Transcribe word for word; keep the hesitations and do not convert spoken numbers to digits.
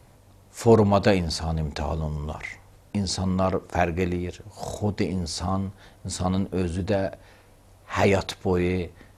formada insan imtihan olunurlar. İnsanlar fərq eləyir. Xud insan, insanın özü də həyat boyu